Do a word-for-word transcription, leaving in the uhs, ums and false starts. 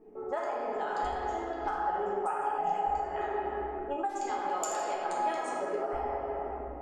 Già realizzate centottanta risultati in centinaia. Immaginiamo che ora che abbiamo superiore